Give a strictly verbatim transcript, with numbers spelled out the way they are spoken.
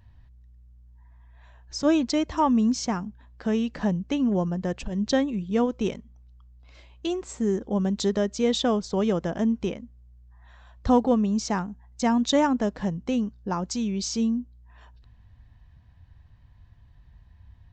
所以这套冥想可以肯定我们的纯真与优点，因此我们值得接受所有的恩典。透过冥想，将这样的肯定牢记于心，